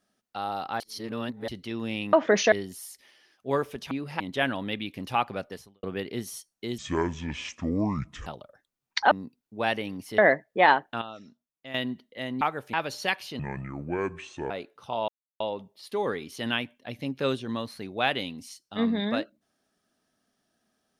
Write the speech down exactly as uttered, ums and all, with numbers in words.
uh, I want to doing oh, for sure. is, or photography in general, maybe you can talk about this a little bit, is, is as a storyteller. Oh. Weddings. Sure, yeah. Um, and, and photography have a section on your website called, called stories. And I, I think those are mostly weddings. Um, mm-hmm. But